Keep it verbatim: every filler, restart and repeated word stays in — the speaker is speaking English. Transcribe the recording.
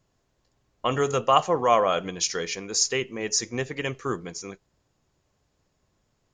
Under the Bafa Rara administration the state made significant improvements in the